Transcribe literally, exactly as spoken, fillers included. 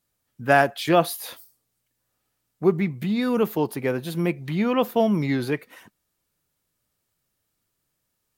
that just would be beautiful together. Just make beautiful music.